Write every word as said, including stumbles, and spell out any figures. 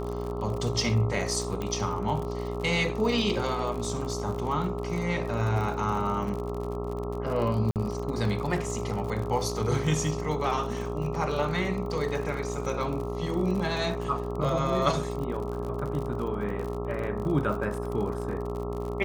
ottocentesco, diciamo. E poi uh, sono stato anche uh, a um, scusami, com'è che si chiama quel posto dove si trova un Parlamento ed è attraversata da un fiume? Ah, uh... sì, ho, ho capito dove è. Budapest forse.